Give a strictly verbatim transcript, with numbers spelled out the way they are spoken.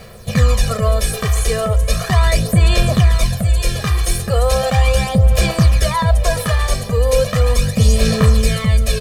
Ну просто все, уходи, скоро я тебя позабуду, и меня не